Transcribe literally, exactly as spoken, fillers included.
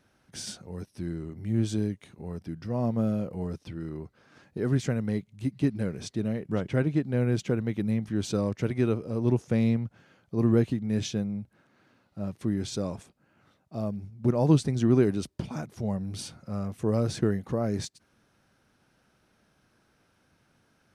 or through music or through drama or through everybody's trying to make get, get noticed, you know, right? Try to get noticed, try to make a name for yourself, try to get a, a little fame, a little recognition uh, for yourself. Um, when all those things really are just platforms uh, for us who are in Christ